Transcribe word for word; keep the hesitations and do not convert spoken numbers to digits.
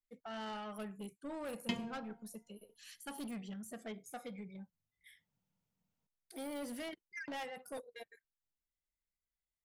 j'ai pas relevé tôt, et cetera. Du coup, c'était, ça fait du bien, ça fait, ça fait du bien. Et je vais aller à la co-